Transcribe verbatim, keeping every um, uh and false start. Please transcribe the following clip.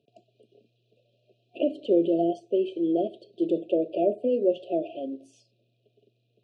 After the last patient left, the doctor carefully washed her hands.